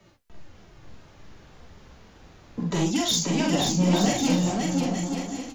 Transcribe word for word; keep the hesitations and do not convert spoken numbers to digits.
Даешь, даешь, даешь, даешь, даешь, даешь.